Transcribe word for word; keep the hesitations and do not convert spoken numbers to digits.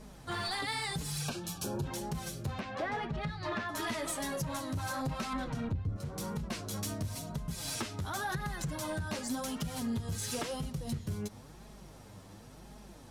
Gotta count my blessings one by one. All the highs, no lows, no, we can't escape it.